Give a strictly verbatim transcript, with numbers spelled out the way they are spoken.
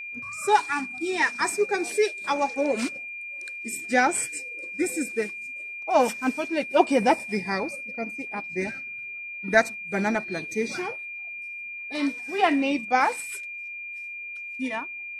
So I'm here. As you can see, our home is just, this is the, oh, unfortunately, okay, that's the house. You can see up there, that banana plantation. And we are neighbors here.